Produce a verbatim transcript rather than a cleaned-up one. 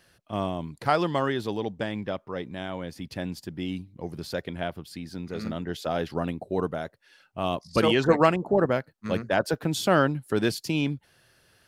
Um, Kyler Murray is a little banged up right now, as he tends to be over the second half of seasons as mm-hmm. an undersized running quarterback. Uh, but so he is quick. a running quarterback. Mm-hmm. Like, that's a concern for this team.